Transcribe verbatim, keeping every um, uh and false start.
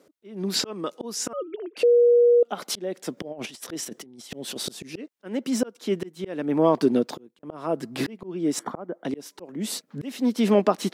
Et nous sommes au sein de Artilect pour enregistrer cette émission sur ce sujet. Un épisode qui est dédié à la mémoire de notre camarade Grégory Estrade, alias Torlus, définitivement parti